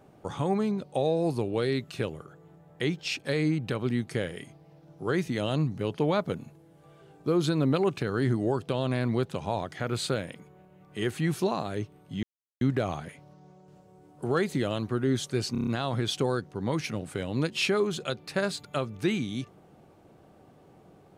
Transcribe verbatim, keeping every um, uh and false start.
For homing all the way killer, H A W K, Raytheon built the weapon. Those in the military who worked on and with the Hawk had a saying, "If you fly, you, you die." Raytheon produced this now historic promotional film that shows a test of the